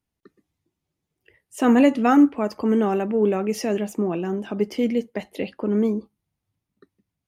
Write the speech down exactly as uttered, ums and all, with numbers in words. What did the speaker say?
Samhället vann på att kommunala bolag i södra Småland har betydligt bättre ekonomi.